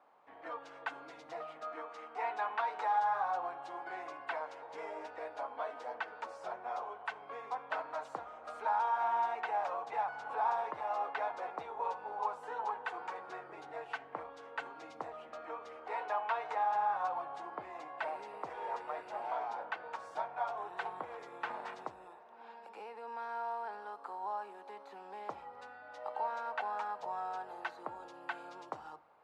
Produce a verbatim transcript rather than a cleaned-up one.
I gave you my all and look at what you did to me.